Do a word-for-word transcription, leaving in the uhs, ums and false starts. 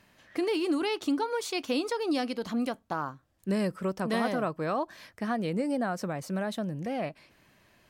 근데 이 노래에 김건모 씨의 개인적인 이야기도 담겼다. 네, 그렇다고 네. 하더라고요. 그 한 예능에 나와서 말씀을 하셨는데